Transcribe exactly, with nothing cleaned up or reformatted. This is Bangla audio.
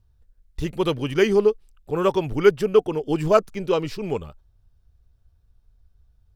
ঠিকমতো বুঝলেই হলো। কোনোরকম ভুলের জন্য কোনো অজুহাত কিন্তু আমি শুনবো না।